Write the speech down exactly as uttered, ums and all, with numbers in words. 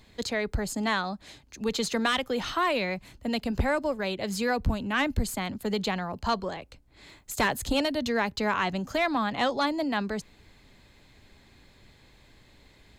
military personnel, which is dramatically higher than the comparable rate of zero point nine percent for the general public. Stats Canada Director Ivan Claremont outlined the numbers